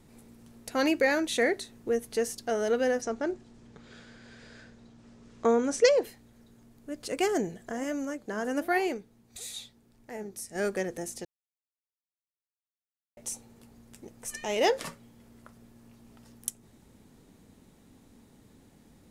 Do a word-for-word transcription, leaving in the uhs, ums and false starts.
tawny brown shirt with just a little bit of something on the sleeve, which again, I am like not in the frame. I am so good at this today. Next item.